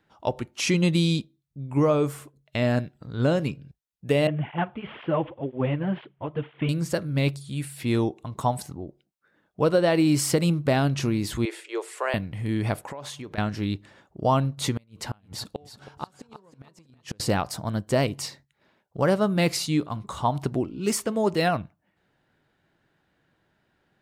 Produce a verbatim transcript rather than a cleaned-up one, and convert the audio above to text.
opportunity, growth, and learning. Then have this self-awareness of the things that make you feel uncomfortable. Whether that is setting boundaries with your friend who have crossed your boundary one too many times, or asking your romantic interest out on a date. Whatever makes you uncomfortable, list them all down.